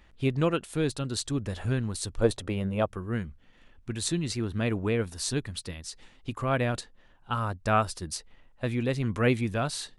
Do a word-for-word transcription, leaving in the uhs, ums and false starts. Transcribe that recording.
He had not at first understood that Hearn was supposed to be in the upper room, but as soon as he was made aware of the circumstance, he cried out, "Ah, dastards, have you let him brave you thus?